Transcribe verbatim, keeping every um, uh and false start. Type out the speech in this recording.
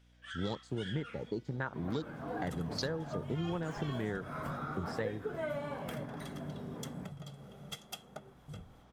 want to admit that. They cannot look at themselves or anyone else in the mirror and say,